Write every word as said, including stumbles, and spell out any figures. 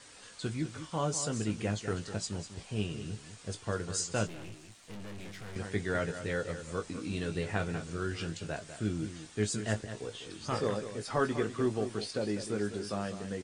So if you cause somebody gastrointestinal pain as part of a study, and then you're trying to figure out if they're aver- you know they have an aversion to that food, there's some ethical issues. Huh. So like, it's hard to get approval for studies that are designed to make